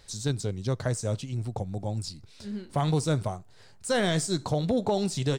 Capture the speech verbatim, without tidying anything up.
执政者，你就开始要去应付恐怖攻击，防不胜防。再来是恐怖攻击的